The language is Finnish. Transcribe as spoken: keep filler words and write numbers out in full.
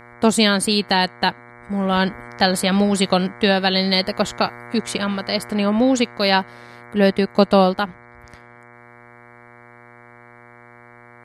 tosiaan siitä, että mulla on tällaisia muusikon työvälineitä, koska yksi ammateistani on muusikko ja löytyy kotolta